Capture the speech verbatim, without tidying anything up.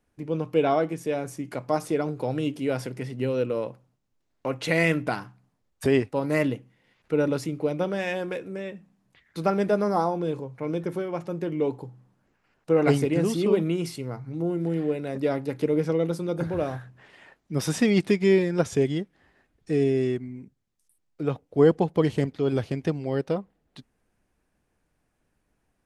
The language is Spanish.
Tipo, no esperaba que sea así. Capaz si era un cómic iba a ser, qué sé yo, de los ochenta, Sí, ponele. Pero a los cincuenta me, me, me- totalmente anonadado me dejó. Realmente fue bastante loco. Pero e la serie en sí, incluso, buenísima. Muy, muy buena. Ya, ya quiero que salga la segunda temporada. no sé si viste que en la serie em, los cuerpos, por ejemplo, de la gente muerta,